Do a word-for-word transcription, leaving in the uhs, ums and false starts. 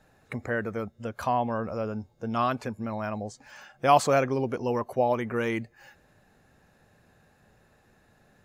compared to the, the calmer, uh, the, the non-temperamental animals. They also had a little bit lower quality grade.